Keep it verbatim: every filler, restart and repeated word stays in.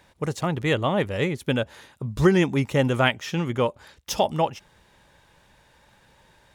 What a time to be alive, eh? It's been a, a brilliant weekend of action. We've got top-notch